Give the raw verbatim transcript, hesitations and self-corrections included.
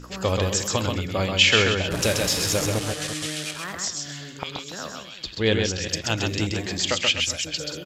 guard its economy by ensuring that debt is at level. Real estate and indeed the construction sector